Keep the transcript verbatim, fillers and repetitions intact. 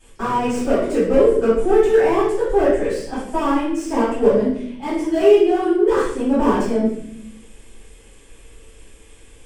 I spoke to both the porter and the portress, a fine, stout woman, and they know nothing about him.